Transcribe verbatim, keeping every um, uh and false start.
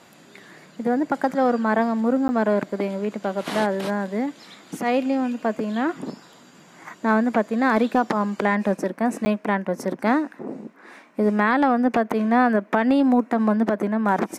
இது வந்து பக்கத்தில் ஒரு மரம் முருங்கை மரம் இருக்குது எங்கள் வீட்டு பக்கத்தில், அதுதான் அது. சைட்லேயும் வந்து பார்த்திங்கன்னா நான் வந்து பார்த்திங்கன்னா அரிக்கா பாம் பிளான்ட் வச்சுருக்கேன், ஸ்னேக் பிளான்ட் வச்சுருக்கேன். இது மேலே வந்து பார்த்திங்கன்னா அந்த பனி மூட்டம் வந்து பார்த்திங்கன்னா மறைச்சி